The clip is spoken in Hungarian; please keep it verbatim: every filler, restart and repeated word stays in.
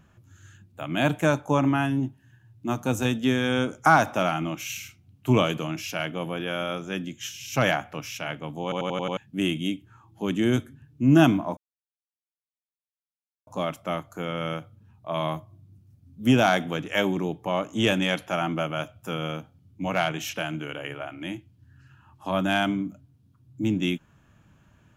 De a Merkel kormánynak az egy általános tulajdonsága, vagy az egyik sajátossága volt végig, hogy ők nem akartak a világ vagy Európa ilyen értelembe vett morális rendőrei lenni, hanem mindig